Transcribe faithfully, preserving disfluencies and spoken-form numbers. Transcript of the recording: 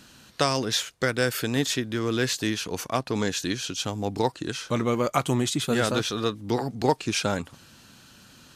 Taal is per definitie dualistisch of atomistisch. Het zijn allemaal brokjes. Maar atomistisch, wat is dat? Ja, dus dat bro- brokjes zijn.